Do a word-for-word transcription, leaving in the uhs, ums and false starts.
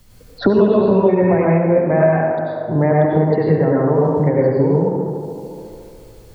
सुनो सुनो मेरे भाई, मैं मैं तुम्हें अच्छे से जानता हूँ कैसे हो।